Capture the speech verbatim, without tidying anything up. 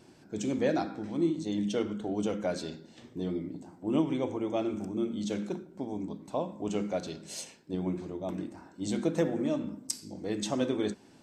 그 중에 맨 앞부분이 이제 일 절부터 오 절까지 내용입니다. 오늘 우리가 보려고 하는 부분은 이 절 끝부분부터 오 절까지 내용을 보려고 합니다. 이 절 끝에 보면 뭐 맨 처음에도 그랬